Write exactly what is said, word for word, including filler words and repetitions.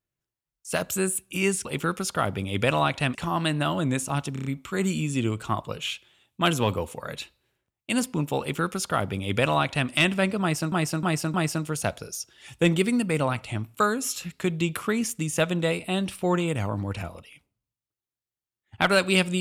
Sepsis is, if you're prescribing a beta-lactam, common though, and this ought to be pretty easy to accomplish. Might as well go for it. In a spoonful, if you're prescribing a beta-lactam and vancomycin, mycin, mycin, mycin for sepsis, then giving the beta-lactam first could decrease the seven day and forty-eight hour mortality. After that, we have the